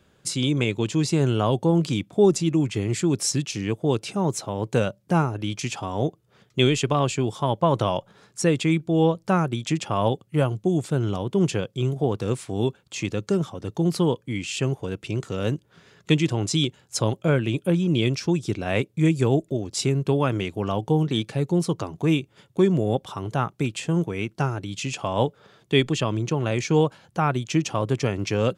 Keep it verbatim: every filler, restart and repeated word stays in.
其美国出现劳工以破纪录人数辞职或跳槽的大离职潮。纽约时报十五号报道，在这一波大离职潮，让部分劳动者因祸得福，取得更好的工作与生活的平衡。根据统计，从二零二一年初以来，约有五千多万美国劳工离开工作岗位，规模庞大，被称为大离职潮。对不少民众来说，大离职潮的转折